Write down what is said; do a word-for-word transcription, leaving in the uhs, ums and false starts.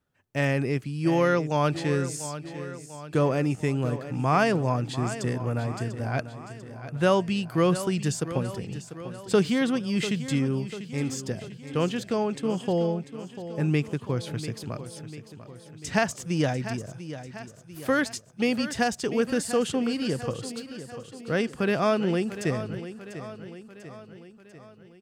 And if your and if launches, your launches go anything like anything my launches my did launch, when I did that, that, they'll be grossly they'll disappointing. Be disappointing. So here's what you so should do you instead. Do. Don't just go into a hole and make the course for six months. Test the idea. First, maybe test it with a social media post, right? Put it on LinkedIn.